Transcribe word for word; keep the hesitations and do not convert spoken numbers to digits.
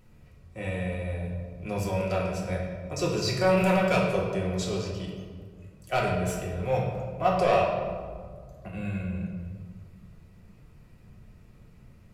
えー、臨んだんですね。まあ、ちょっと時間がなかったっていうのも正直あるんですけれども、まあ、あとはうん